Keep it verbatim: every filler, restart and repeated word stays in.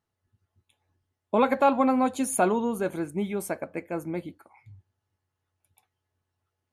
Hola, ¿qué tal? Buenas noches. Saludos de Fresnillo, Zacatecas, México.